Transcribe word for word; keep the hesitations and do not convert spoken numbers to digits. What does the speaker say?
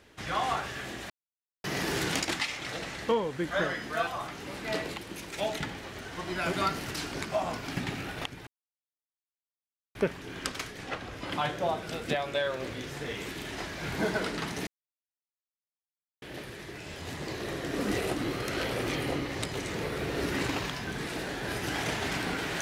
John! Oh, big crap. Okay. Oh, hope you got done. Oh. I thought that down there would be safe.